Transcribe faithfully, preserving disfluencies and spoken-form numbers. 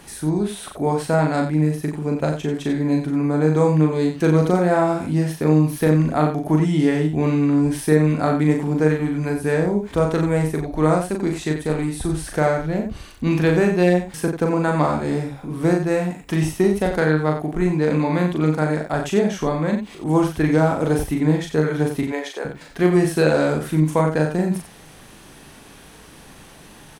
Iisus, cu Osana, bine este cuvântat cel ce vine într-un numele Domnului. Sărbătoarea este un semn al bucuriei, un semn al binecuvântării lui Dumnezeu. Toată lumea este bucuroasă, cu excepția lui Iisus, care întrevede săptămâna mare, vede tristețea care îl va cuprinde în momentul în care aceiași oameni vor striga răstignește-l, răstignește-l. Trebuie să fim foarte atenți